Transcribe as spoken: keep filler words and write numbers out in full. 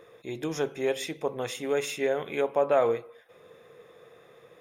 Jej duże piersi podnosiły się i opadały.